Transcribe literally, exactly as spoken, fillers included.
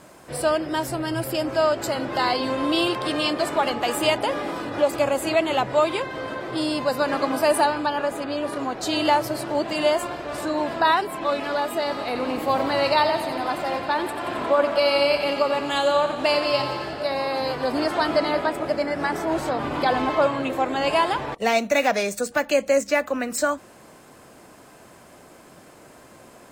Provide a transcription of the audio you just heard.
Son más o menos ciento ochenta y un mil quinientos cuarenta y siete los que reciben el apoyo y pues bueno, como ustedes saben, van a recibir su mochila, sus útiles, su pants. Hoy no va a ser el uniforme de gala, sino va a ser el pants, porque el gobernador ve bien que los niños puedan tener el pants porque tienen más uso que a lo mejor un uniforme de gala. La entrega de estos paquetes ya comenzó.